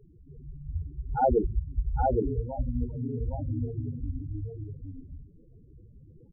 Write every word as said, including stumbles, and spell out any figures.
عادل عادل